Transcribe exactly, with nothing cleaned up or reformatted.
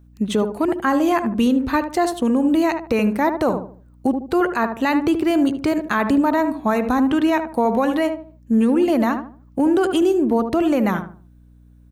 ᱡᱚᱠᱷᱚᱱ ᱟᱞᱮᱭᱟᱜ ᱵᱤᱱ ᱯᱷᱟᱨᱪᱟ ᱥᱩᱱᱩᱢ ᱨᱮᱭᱟᱜ ᱴᱮᱝᱠᱟᱨ ᱫᱚ ᱩᱛᱛᱚᱨ ᱟᱴᱞᱟᱱᱴᱤᱠ ᱨᱮ ᱢᱤᱫᱴᱟᱝ ᱟᱹᱰᱤ ᱢᱟᱨᱟᱝ ᱦᱚᱭᱵᱷᱟᱱᱰᱩ ᱨᱮᱭᱟᱜ ᱠᱚᱵᱚᱞ ᱨᱮ ᱧᱩᱨ ᱞᱮᱱᱟ ᱩᱱᱫᱚ ᱤᱧᱤᱧ ᱵᱚᱛᱚᱨ ᱞᱮᱱᱟ ᱾